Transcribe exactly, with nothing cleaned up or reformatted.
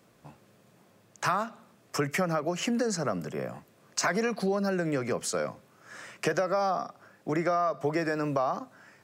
다 불편하고 힘든 사람들이에요. 자기를 구원할 능력이 없어요. 게다가 우리가 보게 되는 바